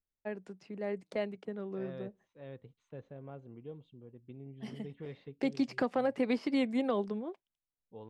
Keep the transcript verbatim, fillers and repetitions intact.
Arada tüyler diken diken Evet, olurdu. evet hiç de sevmezdim biliyor musun? Böyle benim yüzümdeki böyle şekilli Peki hiç kafana gülüşüm tebeşir yediğin oldu mu?